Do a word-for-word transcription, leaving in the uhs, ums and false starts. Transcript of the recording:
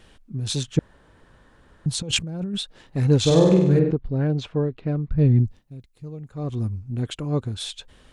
Missus Jones in such matters, and has already made the plans for a campaign at Killancodlem next August.